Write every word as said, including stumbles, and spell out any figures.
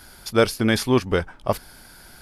государственной службы.